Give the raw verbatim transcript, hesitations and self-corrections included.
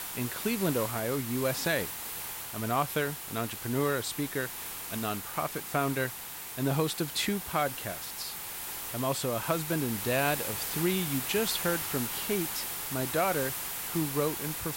in Cleveland, Ohio, U S A. I'm an author, an entrepreneur, a speaker, a nonprofit founder, and the host of two podcasts. I'm also a husband and dad of three. You just heard from Kate, my daughter, who wrote and performed